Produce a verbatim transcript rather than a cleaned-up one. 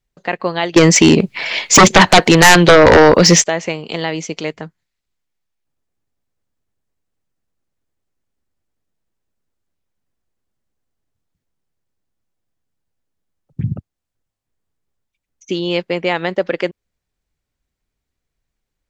chocar con alguien si, si estás patinando o, o si estás en, en la bicicleta. Sí, efectivamente, porque